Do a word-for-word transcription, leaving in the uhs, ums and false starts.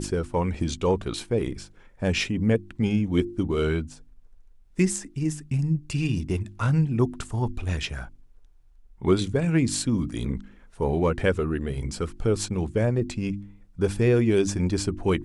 itself on his daughter's face as she met me with the words, "This is indeed an unlooked-for pleasure," was very soothing for whatever remains of personal vanity, the failures and disappointments